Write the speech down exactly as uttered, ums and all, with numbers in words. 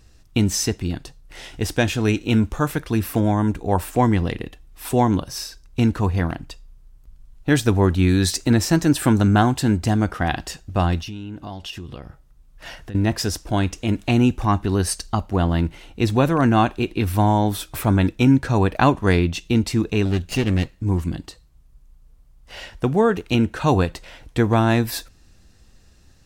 incipient, especially imperfectly formed or formulated, formless, incoherent. Here's the word used in a sentence from The Mountain Democrat by Jean Altshuler. The nexus point in any populist upwelling is whether or not it evolves from an inchoate outrage into a legitimate movement. The word inchoate derives